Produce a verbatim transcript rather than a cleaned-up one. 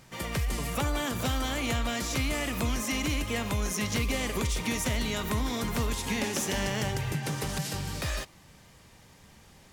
Vala vala yavaş yer, bunzirik ya bunzi ciger. Uç güzel yavun, uç güzel.